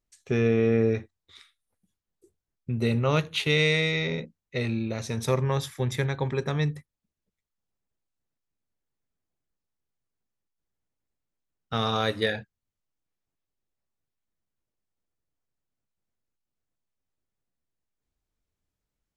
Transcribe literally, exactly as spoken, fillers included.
Este, de noche el ascensor no funciona completamente. Ah, ya.